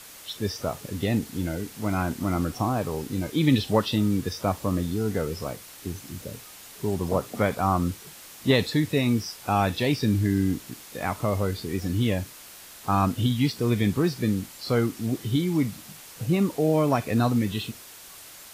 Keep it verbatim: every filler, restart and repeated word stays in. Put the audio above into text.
this stuff again, you know, when I when I'm retired, or you know, even just watching the stuff from a year ago is like is, is like cool to watch. But um, yeah, two things. Uh, Jason, who our co-host who isn't here, um, he used to live in Brisbane, so he would him or like another magician